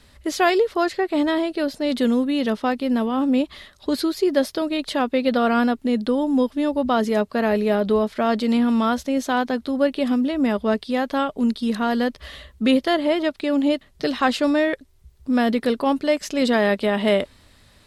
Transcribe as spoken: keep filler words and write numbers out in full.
Israeli फ़ौज का कहना है कि उसने जनूबी रफ़ा के नवाह में खुसूसी दस्तों के एक छापे के दौरान अपने दो मुग़वियों को बाजियाब करा लिया। दो अफराद जिन्हें हमास ने सात अक्टूबर के हमले में अगवा किया था, उनकी हालत बेहतर है, जबकि उन्हें तिल हाशोमेर मेडिकल कॉम्प्लेक्स ले जाया गया है।